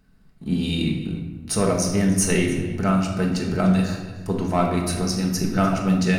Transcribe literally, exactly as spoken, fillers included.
i coraz więcej branż będzie branych pod uwagę i coraz więcej branż będzie